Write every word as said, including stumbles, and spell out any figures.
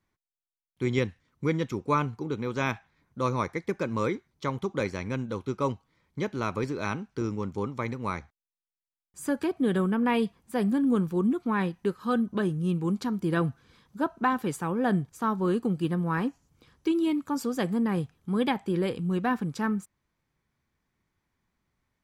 Tuy nhiên, nguyên nhân chủ quan cũng được nêu ra, đòi hỏi cách tiếp cận mới trong thúc đẩy giải ngân đầu tư công, nhất là với dự án từ nguồn vốn vay nước ngoài. Sơ kết nửa đầu năm nay, giải ngân nguồn vốn nước ngoài được hơn bảy nghìn bốn trăm tỷ đồng, gấp ba phẩy sáu lần so với cùng kỳ năm ngoái. Tuy nhiên, con số giải ngân này mới đạt tỷ lệ mười ba phần trăm.